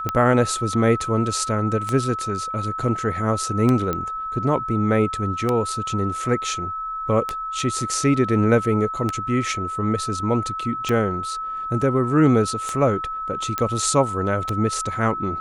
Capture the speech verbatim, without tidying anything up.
The Baroness was made to understand that visitors at a country house in England could not be made to endure such an infliction, but she succeeded in levying a contribution from Missus Montacute Jones, and there were rumours afloat that she got a sovereign out of Mister Houghton.